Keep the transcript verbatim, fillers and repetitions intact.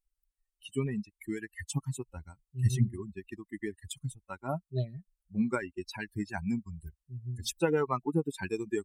기존에 이제 교회를 개척하셨다가 음. 개신교 이제 기독교 교회를 개척하셨다가 네. 뭔가 이게 잘 되지 않는 분들, 음. 그러니까 십자가에만 꽂아도 잘 되던 데가